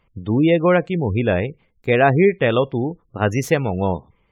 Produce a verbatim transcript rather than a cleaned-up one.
দুই এগৰাকী মহিলাই কেৰাহীৰ তেলতো ভাজিছে মঙহ